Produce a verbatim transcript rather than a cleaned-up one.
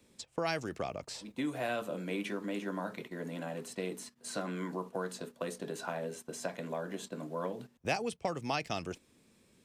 for ivory products. We do have a major, major market here in the United States. Some reports have placed it as high as the second largest in the world. That was part of my conversation